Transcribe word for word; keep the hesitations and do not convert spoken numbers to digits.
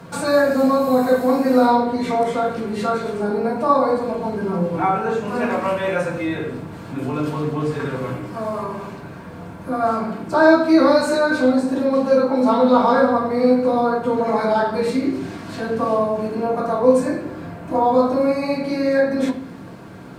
জন্য তোমাকে ফোন দিলাম, কি সমস্যা কি বিষয় সেটা জানি না তো এই জন্য ফোন দিলাম। আপনি তো শুনছেন আপনার মেয়ের কাছে কি বলে বলছে এরকম? যাই হোক কি হয়েছে, স্বামী স্ত্রীর মধ্যে এরকম ঝামেলা হয়। আমার মেয়ে তো একটু মনে হয় রাগ বেশি, সে তো বিভিন্ন কথা বলছে। তো বাবা তুমি কি একদিন